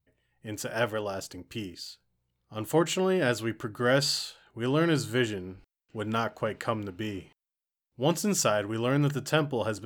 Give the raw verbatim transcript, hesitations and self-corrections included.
into everlasting peace. Unfortunately, as we progress, we learn his vision would not quite come to be. Once inside, we learn that the temple has